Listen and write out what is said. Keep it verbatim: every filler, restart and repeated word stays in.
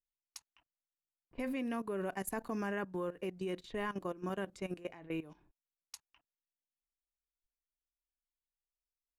Kevin nogoro asako marabor e dier triangle morotenge ariyo.